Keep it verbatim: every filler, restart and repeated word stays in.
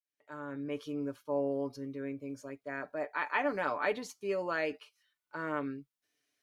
um, making the folds and doing things like that. But I, I don't know. I just feel like, um,